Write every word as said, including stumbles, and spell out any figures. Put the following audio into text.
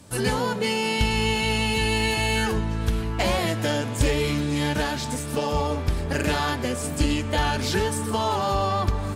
Любил этот день, Рождество, радость и торжество.